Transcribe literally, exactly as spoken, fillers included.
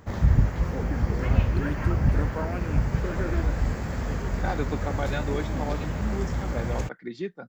Cara, eu tô trabalhando hoje na loja de música, velho. Tu acredita?